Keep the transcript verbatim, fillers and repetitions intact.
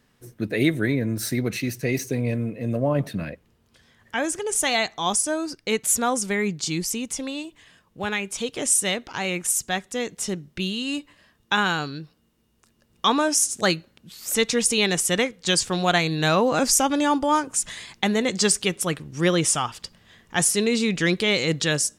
with Avery and see what she's tasting in, in the wine tonight. I was going to say, I also, it smells very juicy to me. When I take a sip, I expect it to be um, almost like citrusy and acidic just from what I know of Sauvignon Blancs. And then it just gets like really soft. As soon as you drink it, it just